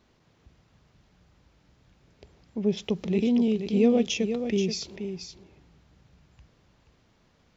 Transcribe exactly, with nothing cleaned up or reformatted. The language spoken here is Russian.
выступление девочек песни